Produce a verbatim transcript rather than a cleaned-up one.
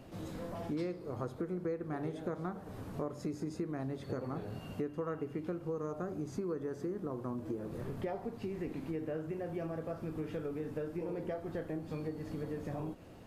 ये hospital bed manage करना और सीसीसी मैनेज करना ये थोड़ा डिफ़िकल्ट हो रहा था, इसी वजह से लॉकडाउन किया गया। क्या कुछ चीज़ है, क्योंकि ये दस दिन अभी हमारे पास में क्रूशल हो गए, इस दस दिनों में क्या कुछ अटेम्प्ट्स होंगे जिसकी वजह से हम